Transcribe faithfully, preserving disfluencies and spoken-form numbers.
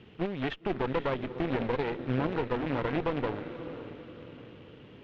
ಎಷ್ಟು ದೊಡ್ಡದಾಗಿತ್ತು ಎಂದರೆ ಮಂಗಗಳು ಮರಳಿ ಬಂದವು.